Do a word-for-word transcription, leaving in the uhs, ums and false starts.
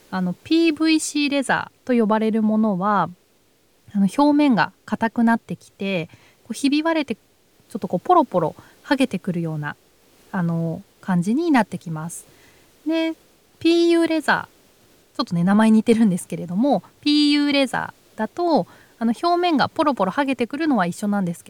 あの ピーブイシー レザーと呼ばれるものはあの表面が硬くなってきてこうひび割れてちょっとこうポロポロ剥げてくるようなあの感じになってきます。で ピーユー レザーちょっとね名前似てるんですけれども ピーユー レザーだとあの表面がポロポロ剥げてくるのは一緒なんです